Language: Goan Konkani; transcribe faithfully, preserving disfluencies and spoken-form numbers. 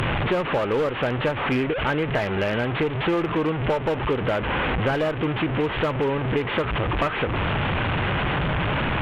तुमच्या फॉलोअर्सांच्या फीड आणि टाइमलायनांचेर चड करून पॉपअप करतात जाल्यार तुमची पोस्टां पळोवन प्रेक्षक थकपाक शकतात.